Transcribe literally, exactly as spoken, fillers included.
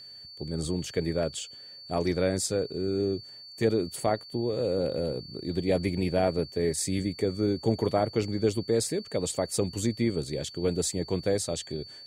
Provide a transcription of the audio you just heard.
pelo menos um dos candidatos à liderança, ter, de facto, a, a, eu diria a dignidade até cívica de concordar com as medidas do P S D, porque elas, de facto, são positivas, e acho que quando assim acontece, acho que